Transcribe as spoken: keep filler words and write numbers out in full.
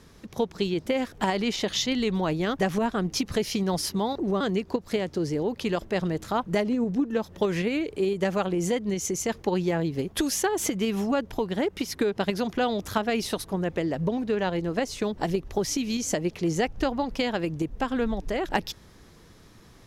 propriétaires à aller chercher les moyens d'avoir un petit préfinancement ou un éco-prêt à taux zéro qui leur permettra d'aller au bout de leur projet et d'avoir les aides nécessaires pour y arriver. Tout ça, c'est des voies de progrès puisque, par exemple, là, on travaille sur ce qu'on appelle la Banque de la Rénovation, avec Procivis, avec les acteurs bancaires, avec des parlementaires à qui